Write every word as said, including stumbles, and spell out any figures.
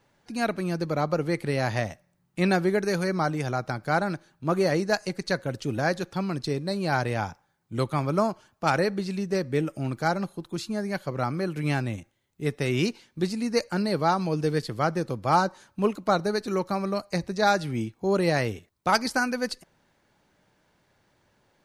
तीन रुपइया के बराबर विक रहा है। इन्हां विगड़ते हुए माली हालातां कारण महंगाई का एक झक्कड़ झूला है जो थमण च नहीं आ रहा। लोकां वल्लों भारे बिजली के बिल आउण कारण खुदकुशियां दीयां खबरां मिल रहीआं ने। इत्ते ही बिजली के अन्नेवाह मुल दे विच वाधे तो बाद मुल्क भर दे विच लोकां वल्लों एहतजाज भी हो रहा है। पाकिस्तान दे विच